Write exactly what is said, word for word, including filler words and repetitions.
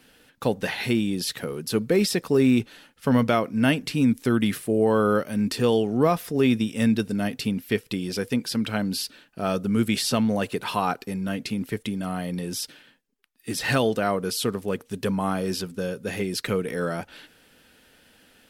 called the Hays Code. So basically, from about nineteen thirty-four until roughly the end of the nineteen fifties, I think sometimes uh, the movie Some Like It Hot in nineteen fifty-nine is is held out as sort of like the demise of the, the Hays Code era.